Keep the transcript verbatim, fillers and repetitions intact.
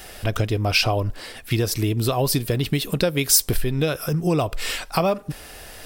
Da könnt ihr mal schauen, wie das Leben so aussieht, wenn ich mich unterwegs befinde im Urlaub. Aber